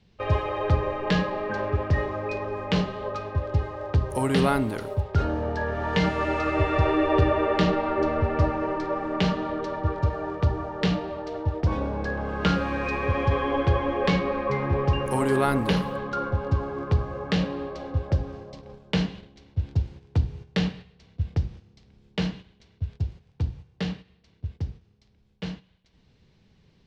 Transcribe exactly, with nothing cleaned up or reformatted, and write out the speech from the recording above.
Audioander. Audioander.